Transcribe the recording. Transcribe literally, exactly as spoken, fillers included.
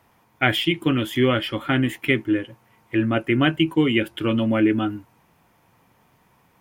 Allí conoció a Johannes Kepler, el matemático y astrónomo alemán.